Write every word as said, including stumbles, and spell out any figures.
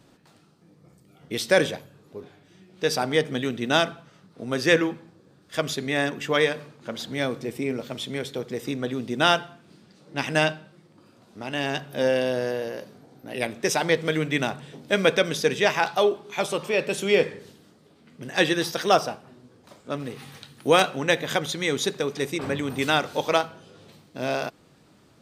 يسترجع تسعمائة مليون دينار، وما زالوا خمسمائة وشوية، خمسمائة وثلاثين ولا خمسمائة وستة وثلاثين مليون دينار. نحن معناها آه يعني تسعمائة مليون دينار إما تم استرجاعها أو حصلت فيها تسويات من أجل استخلاصها، فهمني. وهناك خمسمائة وستة وثلاثين مليون دينار أخرى آه